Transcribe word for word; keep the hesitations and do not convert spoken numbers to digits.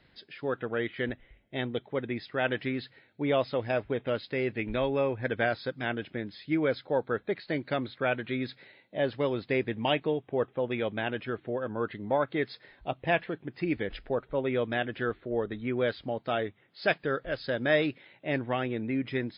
short duration and liquidity strategies. We also have with us Dave Vignolo, head of Asset Management's U S Corporate Fixed Income Strategies, as well as David Michael, Portfolio Manager for Emerging Markets, uh, Patrick Mativich, Portfolio Manager for the U S Multi-Sector S M A, and Ryan Nugent,